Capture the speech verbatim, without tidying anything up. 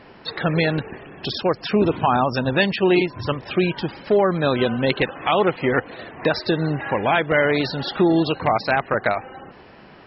come in to sort through the piles, and eventually some three to four million make it out of here, destined for libraries and schools across Africa.